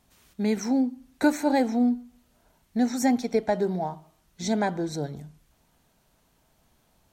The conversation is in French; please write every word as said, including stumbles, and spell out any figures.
Mais vous, que ferez-vous ? Ne vous inquiétez pas de moi, j'ai ma besogne.